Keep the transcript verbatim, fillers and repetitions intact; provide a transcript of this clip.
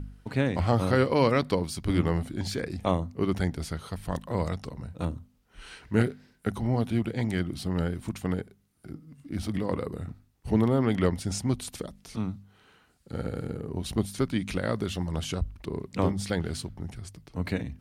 Okay. Och han skär ju örat av sig på grund av en tjej. Uh. Och då tänkte jag så här, skär fan örat av mig. Uh. Men jag, jag kommer ihåg att jag gjorde en grej som jag fortfarande är så glad över. Hon har nämligen glömt sin smutstvätt. Mm. Uh, och smutstvätt är ju kläder som man har köpt och uh. den slängde jag i sopnedkastet. Okej. Okay.